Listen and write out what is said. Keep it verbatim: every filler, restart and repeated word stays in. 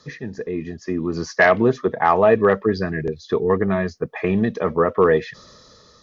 Reparations Agency was established with Allied representatives to organize the payment of reparations.